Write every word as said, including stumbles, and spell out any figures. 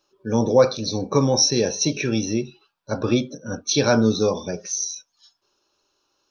L'endroit qu'ils ont commencé à sécuriser abrite un Tyrannosaure Rex.